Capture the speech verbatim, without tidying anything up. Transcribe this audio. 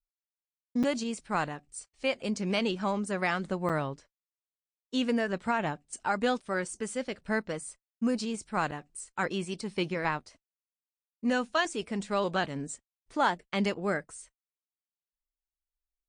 Muji's products fit into many homes around the world. Even though the products are built for a specific purpose, Muji's products are easy to figure out. No fussy control buttons, plug and it works.